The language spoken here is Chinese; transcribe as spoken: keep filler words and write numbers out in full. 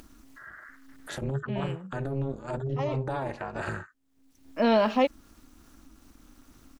什么什么，嗯，还能能还能还装带啥的。嗯，还